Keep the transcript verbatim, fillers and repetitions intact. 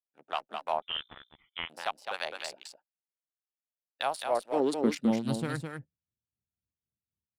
Blant barn kjapp bevegelse. Ja, svart på alle spørsmålene, sir.